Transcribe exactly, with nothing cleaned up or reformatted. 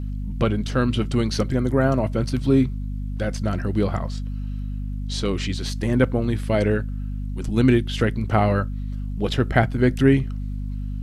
But in terms of doing something on the ground offensively, that's not her wheelhouse. So she's a stand-up only fighter with limited striking power. What's her path to victory?